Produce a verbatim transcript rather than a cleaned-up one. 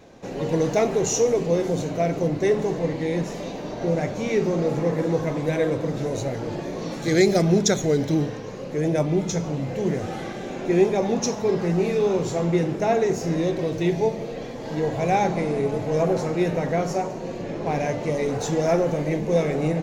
Y por lo tanto solo podemos estar contentos porque es por aquí es donde nosotros queremos caminar en los próximos años. Que venga mucha juventud, que venga mucha cultura, que venga muchos contenidos ambientales y de otro tipo, y ojalá que nos podamos abrir esta casa para que el ciudadano también pueda venir